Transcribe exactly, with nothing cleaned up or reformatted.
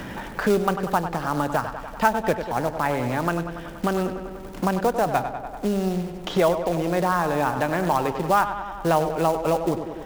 คือมันคือฟันกรามมาจ้ะถ้าถ้าเกิดถอนออกไปอย่างเงี้ยมันมันมันก็จะแบบเคี้ยวตรงนี้ไม่ได้เลยอ่ะดังนั้นหมอเลยคิดว่าเราเราเราอุด